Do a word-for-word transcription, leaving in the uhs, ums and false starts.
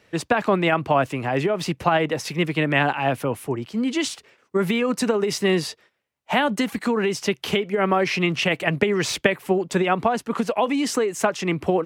Just back on the umpire thing, Hayes, you obviously played a significant amount of A F L footy. Can you just reveal to the listeners how difficult it is to keep your emotion in check and be respectful to the umpires? Because obviously it's such an important